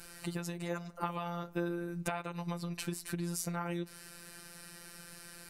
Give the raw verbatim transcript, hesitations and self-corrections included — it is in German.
ich ja sehr gern, aber äh, da dann nochmal so ein Twist für dieses Szenario